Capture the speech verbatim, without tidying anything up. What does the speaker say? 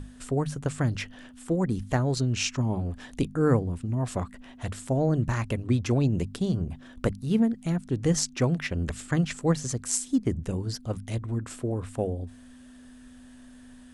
Fourth of the French, forty thousand strong, the Earl of Norfolk, had fallen back and rejoined the king, but even after this junction the French forces exceeded those of Edward Fourfold.